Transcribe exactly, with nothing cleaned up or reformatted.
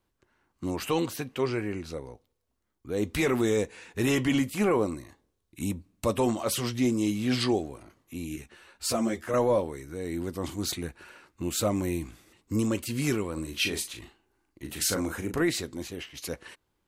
Ну, что он, кстати, тоже реализовал. Да, и первые реабилитированные, и потом осуждение Ежова, и самой кровавой, да, и в этом смысле, ну, самой немотивированной части этих самых репрессий, относящихся